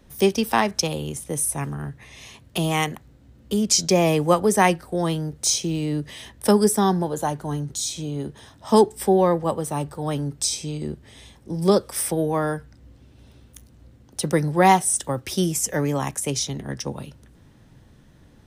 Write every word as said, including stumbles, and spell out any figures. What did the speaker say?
fifty-five days this summer, and each day, what was I going to focus on? What was I going to hope for? What was I going to look for to bring rest or peace or relaxation or joy?